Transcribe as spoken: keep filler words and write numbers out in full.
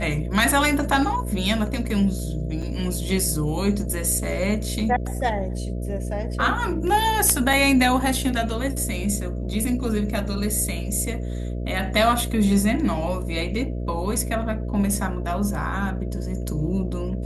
É, mas ela ainda tá novinha, ela tem o quê? Uns, vinte uns dezoito, dezessete. dezessete, dezessete Ah, aninhos. não, isso daí ainda é o restinho da adolescência. Dizem, inclusive, que a adolescência é até, eu acho que os dezenove, aí depois que ela vai começar a mudar os hábitos e tudo.